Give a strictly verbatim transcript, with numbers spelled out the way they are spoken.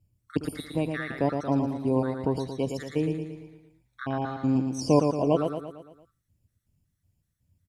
which like you got on your post yesterday. Um, so a lot of